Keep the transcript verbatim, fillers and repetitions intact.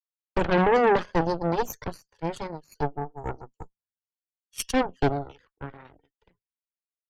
перемовно сидів низько стрижену сиву голову. Що він міг порадити?